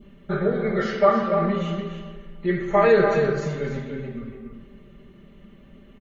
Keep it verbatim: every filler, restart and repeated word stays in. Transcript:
Bogen gespannt, um mich dem Pfeil zum Ziel zu bringen.